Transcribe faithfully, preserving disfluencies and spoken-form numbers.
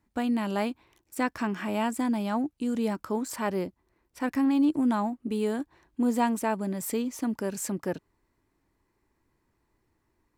बायनालाय जाखां हाया जानायाव इउरियाखौ सारो, सारखांनायनि उनाव बेयो मोजां जाबोनोसै सोमखोर सोमखोर।